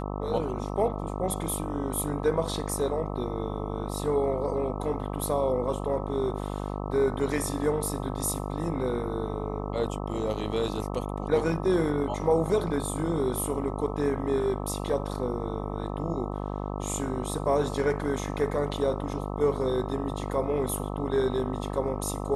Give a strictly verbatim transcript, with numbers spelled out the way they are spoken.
Euh, je pense, je pense que c'est c'est une démarche excellente. Euh, si on, on comble tout ça en rajoutant un peu de, de résilience et de discipline, euh, Ouais, tu peux y arriver. J'espère que pour la toi, vérité, euh, tu m'as ouvert les yeux euh, sur le côté mais, psychiatre euh, et tout. Je, je sais pas, je dirais que je suis quelqu'un qui a toujours peur euh, des médicaments et surtout les, les médicaments psycho.